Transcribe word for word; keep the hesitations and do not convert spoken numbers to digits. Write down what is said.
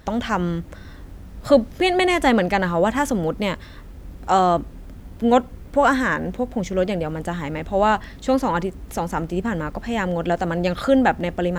ต้องทำคือพี่ไม่แน่ใจเหมือนกันนะคะว่าถ้าสมมุติเนี่ยเอ่องดพวกอาหารพวกผงชูรสอย่างเดียวมันจะหายไหมเพราะว่าช่วงสองอาทิตย์ สองถึงสาม อาทิตย์ที่ผ่านมาก็พยายามงดแล้วแต่มันยังขึ้นแบบในปริมาณ